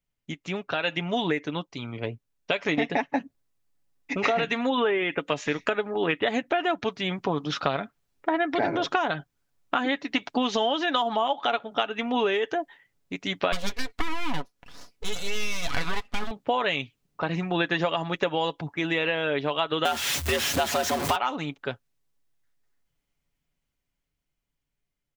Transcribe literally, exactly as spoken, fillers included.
e tinha um cara de muleta no time, velho. Tu acredita? Um cara de muleta, parceiro. Um cara de muleta. E a gente perdeu pro time, pô, dos caras. Perdemos pro time dos Cara, caras. A gente, tipo, com os onze, normal, o cara com cara de muleta. E, tipo, a gente. E, e agora tem um porém. O cara de muleta jogava muita bola porque ele era jogador da, da seleção paralímpica.